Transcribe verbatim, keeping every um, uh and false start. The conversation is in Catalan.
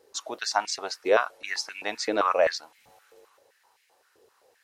Nascut a Sant Sebastià i ascendència navarresa.